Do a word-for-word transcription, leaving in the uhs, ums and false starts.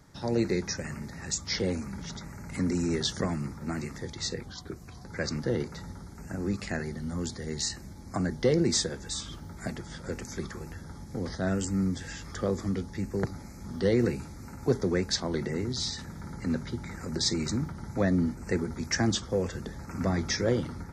Holiday trend has changed in the years from nineteen fifty-six to the present date. Uh, we carried in those days, on a daily service out of, out of Fleetwood, four thousand, twelve hundred people daily, with the Wakes holidays in the peak of the season, when they would be transported by train